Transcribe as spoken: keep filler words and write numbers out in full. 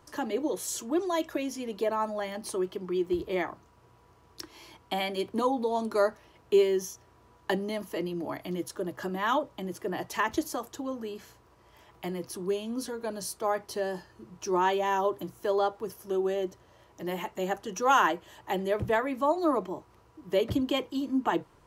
come, it will swim like crazy to get on land so it can breathe the air. And it no longer is a nymph anymore. And it's going to come out and it's going to attach itself to a leaf, and its wings are going to start to dry out and fill up with fluid, and they, ha they have to dry, and they're very vulnerable. They can get eaten by